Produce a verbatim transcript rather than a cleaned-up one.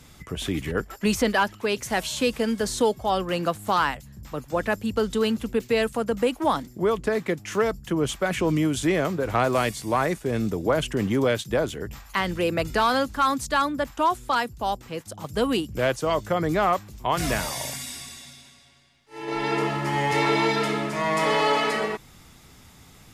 procedure. Recent earthquakes have shaken the so-called Ring of Fire. But what are people doing to prepare for the big one? We'll take a trip to a special museum that highlights life in the western U S desert. And Ray McDonald counts down the top five pop hits of the week. That's all coming up on Now.